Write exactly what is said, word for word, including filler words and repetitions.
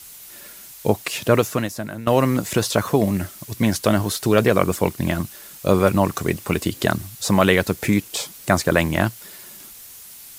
Och det har då funnits en enorm frustration, åtminstone hos stora delar av befolkningen, över nollcovid-politiken som har legat och pyrt ganska länge.